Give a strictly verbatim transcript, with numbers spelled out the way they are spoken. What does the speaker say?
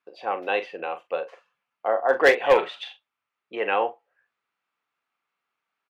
sound nice enough, but our, our great hosts, you know.